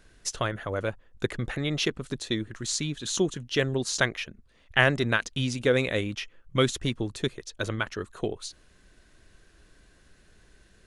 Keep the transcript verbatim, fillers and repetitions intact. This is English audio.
This time, however, the companionship of the two had received a sort of general sanction, and in that easygoing age, most people took it as a matter of course.